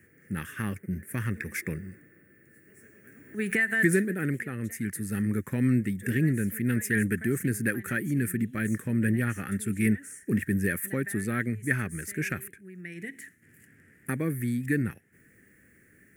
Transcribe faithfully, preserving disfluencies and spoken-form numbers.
nach harten Verhandlungsstunden. Wir sind mit einem klaren Ziel zusammengekommen, die dringenden finanziellen Bedürfnisse der Ukraine für die beiden kommenden Jahre anzugehen. Und ich bin sehr erfreut zu sagen, wir haben es geschafft. Aber wie genau?